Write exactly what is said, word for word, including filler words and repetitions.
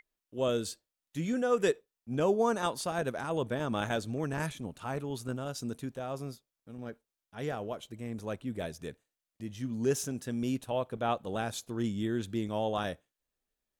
was, do you know that no one outside of Alabama has more national titles than us in the two thousands? And I'm like, oh, yeah, I watched the games like you guys did. Did you listen to me talk about the last three years being all I